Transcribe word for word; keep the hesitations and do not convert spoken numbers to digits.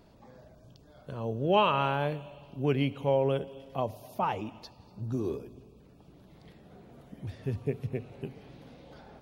Now, why would he call it a fight good?